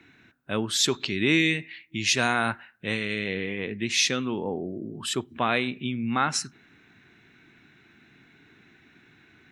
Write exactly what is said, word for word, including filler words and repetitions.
é, o seu querer e já é, deixando o seu pai em massa